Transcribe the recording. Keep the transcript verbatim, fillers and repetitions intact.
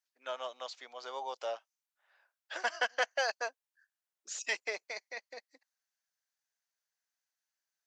No, no, nos fuimos de Bogotá. Sí.